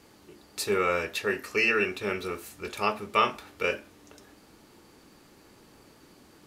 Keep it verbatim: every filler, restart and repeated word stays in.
to a Cherry Clear in terms of the type of bump, but